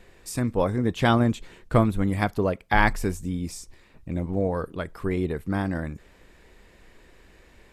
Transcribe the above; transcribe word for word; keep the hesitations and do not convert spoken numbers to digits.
simple. I think the challenge comes when you have to like access these in a more like creative manner. And